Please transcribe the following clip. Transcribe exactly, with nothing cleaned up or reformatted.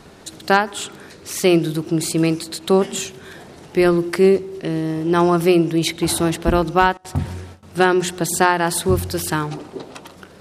deputados, sendo do conhecimento de todos, pelo que, não havendo inscrições para o debate, vamos passar à sua votação.